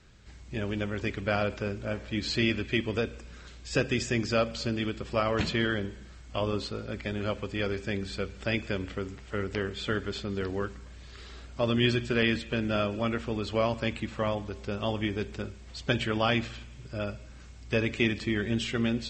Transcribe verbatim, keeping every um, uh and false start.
You know, we never think about it. That if you see the people that set these things up, Cindy with the flowers here, and all those uh, again who help with the other things, uh, thank them for for their service and their work. All the music today has been uh, wonderful as well. Thank you for all that uh, all of you that uh, spent your life uh, dedicated to your instruments.